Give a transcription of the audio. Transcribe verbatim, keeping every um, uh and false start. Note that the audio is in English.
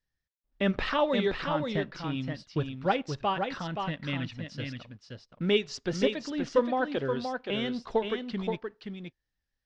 Empower, Empower your content, your content teams, teams with Brightspot, with Brightspot Content, Content Management, Management System, System, made specifically, made specifically for marketers, for marketers and corporate, and communi corporate communication.